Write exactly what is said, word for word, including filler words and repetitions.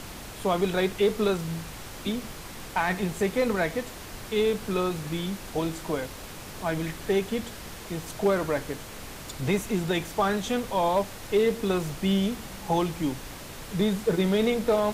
So I will write a plus b, and in second bracket a plus b whole square. I will take it in square bracket. This is the expansion of a plus b whole cube. This remaining term